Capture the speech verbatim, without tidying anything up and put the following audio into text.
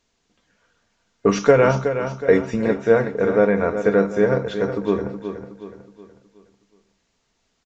Euskara aitzinatzeak erdaren atzeratzea eskatuko du.